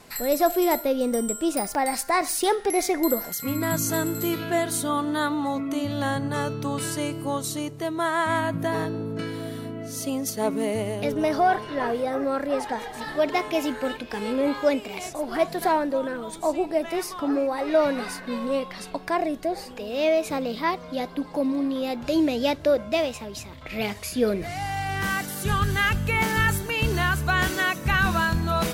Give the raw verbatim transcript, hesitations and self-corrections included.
Por eso fíjate bien dónde pisas, para estar siempre seguro. Las minas antipersonas mutilan a tus hijos y te matan sin saber. Es mejor la vida no arriesgar. Recuerda que si por tu camino encuentras objetos abandonados o juguetes como balones, muñecas o carritos, te debes alejar y a tu comunidad de inmediato debes avisar. Reacciona. Reacciona que las minas van a acabar.